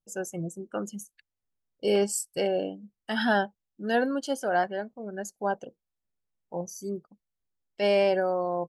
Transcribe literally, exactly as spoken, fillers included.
pesos en ese entonces. Este, ajá, no eran muchas horas, eran como unas cuatro o cinco. Pero